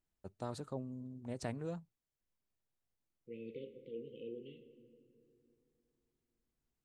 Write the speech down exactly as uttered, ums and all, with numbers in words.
Tao sẽ không né tránh nữa. Rồi tôi tôi với cậu luôn á.